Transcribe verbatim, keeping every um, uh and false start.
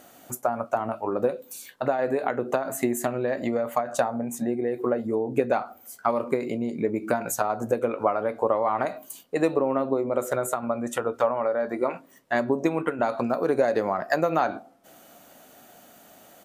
സ്ഥാനത്താണ് ഉള്ളത്. അതായത് അടുത്ത സീസണിലെ യുവേഫ ചാമ്പ്യൻസ് ലീഗിലേക്കുള്ള യോഗ്യത അവർക്ക് ഇനി ലഭിക്കാൻ സാധ്യതകൾ വളരെ കുറവാണ്. ഇത് ബ്രൂണോ ഗുയിമറസിനെ സംബന്ധിച്ചിടത്തോളം വളരെയധികം ബുദ്ധിമുട്ടുണ്ടാക്കുന്ന ഒരു കാര്യമാണ്. എന്തെന്നാൽ